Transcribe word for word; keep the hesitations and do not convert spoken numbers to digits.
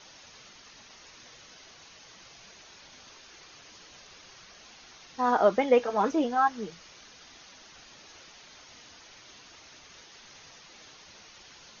À, ở bên đấy có món gì ngon nhỉ?